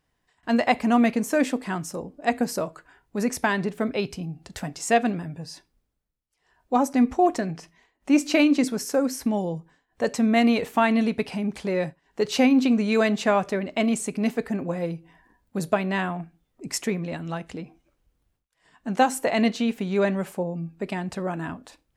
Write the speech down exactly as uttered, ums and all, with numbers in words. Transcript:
And the Economic and Social Council, ECOSOC, was expanded from eighteen to twenty-seven members. Whilst important, these changes were so small that to many it finally became clear that changing the U N Charter in any significant way was by now extremely unlikely. And thus the energy for U N reform began to run out,